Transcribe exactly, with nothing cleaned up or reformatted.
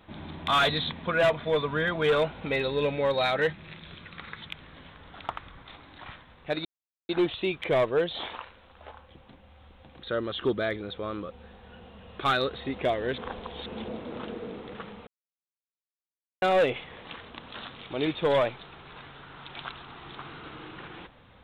I just put it out before the rear wheel, made it a little more louder. Had to get new seat covers. Sorry, my school bag's in this one, but pilot seat covers. Ellie, my new toy.